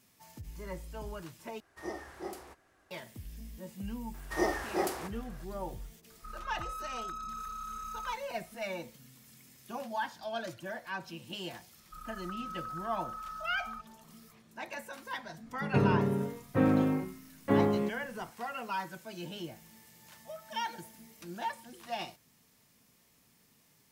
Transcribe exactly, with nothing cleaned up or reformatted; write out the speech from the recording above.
Did I still want to take here? This new here, new growth. Somebody say, somebody has said, don't wash all the dirt out your hair because it needs to grow. What? Like it's some type of fertilizer. Like the dirt is a fertilizer for your hair. What kind of mess is that?